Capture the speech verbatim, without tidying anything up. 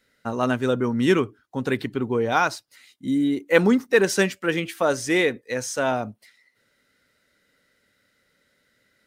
lá na Vila Belmiro, contra a equipe do Goiás, e é muito interessante para a gente fazer essa...